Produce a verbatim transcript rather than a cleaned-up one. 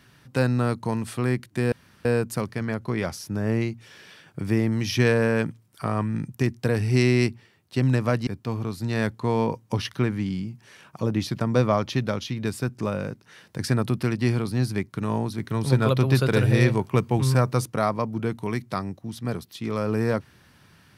Ten konflikt je celkem jako jasný. Vím, že um, ty trhy těm nevadí, je to hrozně jako ošklivý, ale když se tam bude válčit dalších deset let, tak se na to ty lidi hrozně zvyknou, zvyknou se na to ty trhy, trhy. oklepou hmm. se a ta zpráva bude, kolik tanků jsme rozstříleli a